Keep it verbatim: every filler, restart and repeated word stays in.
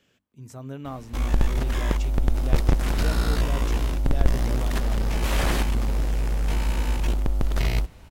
insanların ağzından böyle gerçek bilgiler çıkacak. O gerçek bilgiler de devam